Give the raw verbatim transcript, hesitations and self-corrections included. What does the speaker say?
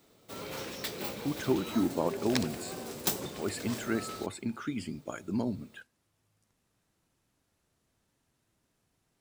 Who told you about omens? The boy's interest was increasing by the moment.